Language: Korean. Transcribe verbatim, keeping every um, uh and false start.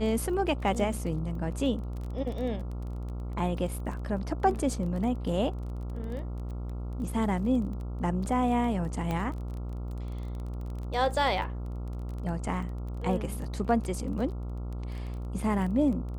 스무 개까지 할 수 있는 거지? 응, 응. 알겠어. 그럼 첫 번째 질문 할게. 응? 이 사람은 남자야, 여자야? 여자야. 여자. 알겠어. 두 번째 질문. 이 사람은